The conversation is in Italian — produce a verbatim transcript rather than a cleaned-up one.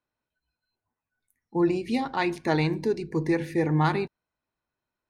Olivia ha il talento di poter fermare